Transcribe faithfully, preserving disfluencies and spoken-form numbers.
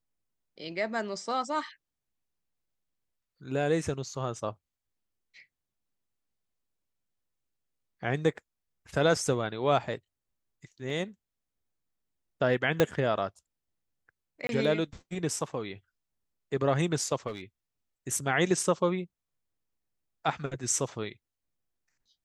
إجابة نصها صح. لا، ليس نصها صح. عندك ثلاث ثواني. واحد، اثنين. طيب، عندك خيارات: إيه جلال هي؟ الدين الصفوي، إبراهيم الصفوي، إسماعيل الصفوي، أحمد الصفوي.